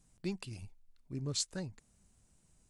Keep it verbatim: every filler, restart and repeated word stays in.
Binky, we must think.